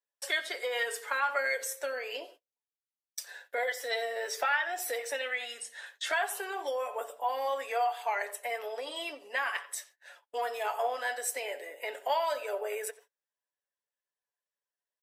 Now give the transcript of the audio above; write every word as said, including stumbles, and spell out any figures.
Scripture is Proverbs three, verses five and six, and it reads, "Trust in the Lord with all your heart and lean not on your own understanding. In all your ways